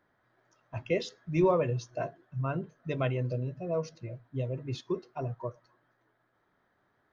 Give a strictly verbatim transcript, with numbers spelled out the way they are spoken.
Aquest diu haver estat amant de Maria Antonieta d'Àustria i haver viscut a la cort.